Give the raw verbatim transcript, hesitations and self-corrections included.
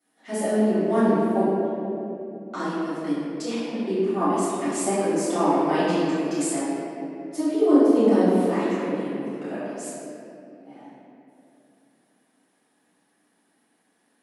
has only one fault. I have been definitely promised my second star in nineteen twenty-seven, so he won't think I'm flattering him with a purpose.